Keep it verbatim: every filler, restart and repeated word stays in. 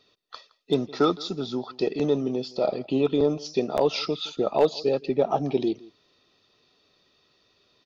In Kürze besucht der Innenminister Algeriens den Ausschuss für auswärtige Angelegenheiten.